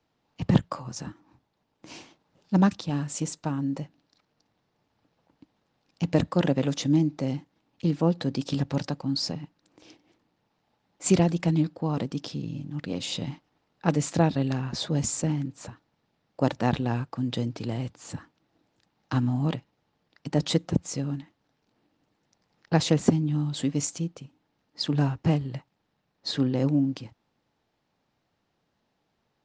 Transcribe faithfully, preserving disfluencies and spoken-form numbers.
E per cosa? La macchia si espande e percorre velocemente il volto di chi la porta con sé. Si radica nel cuore di chi non riesce ad estrarre la sua essenza, guardarla con gentilezza, amore ed accettazione. Lascia il segno sui vestiti, sulla pelle, sulle unghie.